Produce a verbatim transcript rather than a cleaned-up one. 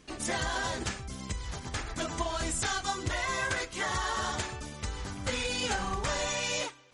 Done. The Voice of America.